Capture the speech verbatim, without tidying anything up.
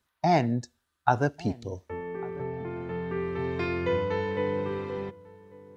and other people.